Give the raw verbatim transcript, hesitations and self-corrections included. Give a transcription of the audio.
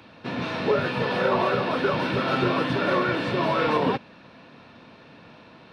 With my heart, I don't matter to its soil.